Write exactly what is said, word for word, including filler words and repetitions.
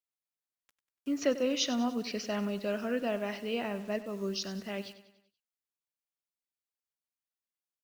این صدای شما بود که سرمایه‌دارها رو در وهله اول با وجدان ترک کرد.